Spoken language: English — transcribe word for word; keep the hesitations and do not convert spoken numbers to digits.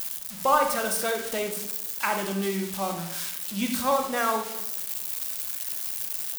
By Telescope, they've added a new partner. You can't now